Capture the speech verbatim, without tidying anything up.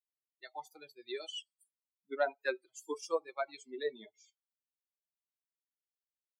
y apóstoles de Dios durante el transcurso de varios milenios.